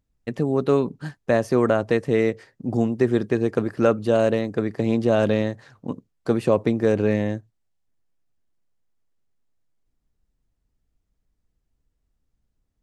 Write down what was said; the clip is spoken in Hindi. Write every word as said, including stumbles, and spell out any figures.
थे वो तो पैसे उड़ाते थे, घूमते फिरते थे, कभी क्लब जा रहे हैं, कभी कहीं जा रहे हैं, उ- कभी शॉपिंग कर रहे हैं।